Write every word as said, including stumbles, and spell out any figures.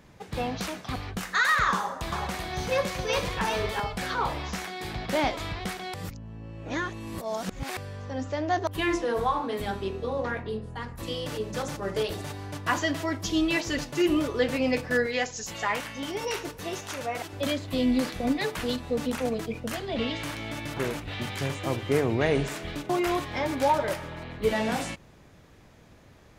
Then she can. Oh! Cute feet I love coats. Red. Yeah. Or here's where one million people were infected in just four days. As in fourteen years of student living in the Korea society. Do you need to taste it? It is being used wonderfully for people with disabilities. Because of their race, oil and water. Uranus.